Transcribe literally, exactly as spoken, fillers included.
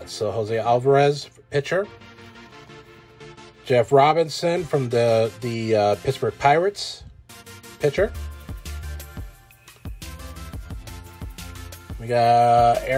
So Jose Alvarez, pitcher. Jeff Robinson from the, the uh, Pittsburgh Pirates, pitcher. We got